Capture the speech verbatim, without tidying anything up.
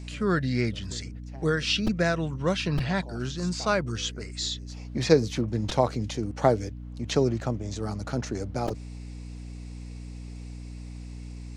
security agency, where she battled Russian hackers in cyberspace. You said that you've been talking to private utility companies around the country about